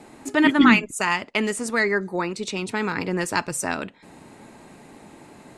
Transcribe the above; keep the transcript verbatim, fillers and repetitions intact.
Husband of the mindset, and this is where you're going to change my mind in this episode.